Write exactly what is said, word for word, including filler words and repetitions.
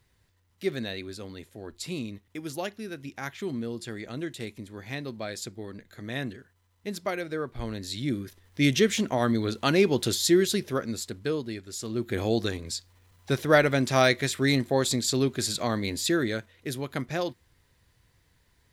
Given that he was only fourteen, it was likely that the actual military undertakings were handled by a subordinate commander. In spite of their opponent's youth, the Egyptian army was unable to seriously threaten the stability of the Seleucid holdings. The threat of Antiochus reinforcing Seleucus' army in Syria is what compelled